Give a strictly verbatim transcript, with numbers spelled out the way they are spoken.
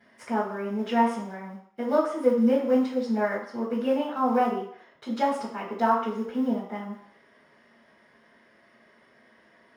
Discovery in the dressing room. It looks as if Midwinter's nerves were beginning already to justify the doctor's opinion of them.